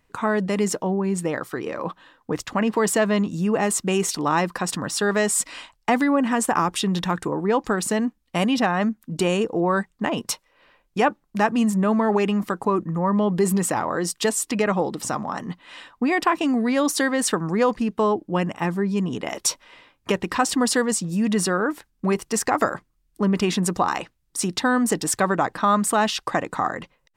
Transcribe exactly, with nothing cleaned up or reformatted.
card that is always there for you. With twenty-four seven U S-based live customer service, everyone has the option to talk to a real person anytime, day or night. Yep, that means no more waiting for, quote, normal business hours just to get a hold of someone. We are talking real service from real people whenever you need it. Get the customer service you deserve with Discover. Limitations apply. See terms at discover.com slash credit card.